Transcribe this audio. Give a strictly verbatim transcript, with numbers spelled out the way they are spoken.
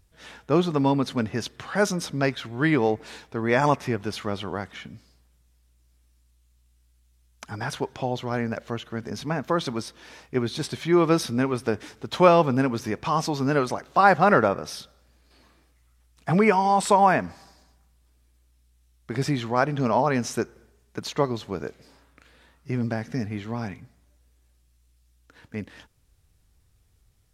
Those are the moments when His presence makes real the reality of this resurrection. And that's what Paul's writing in that First Corinthians. Man, first it was it was just a few of us, and then it was the, the twelve, and then it was the apostles, and then it was like five hundred of us. And we all saw Him. Because he's writing to an audience that, that struggles with it. Even back then, he's writing. I mean,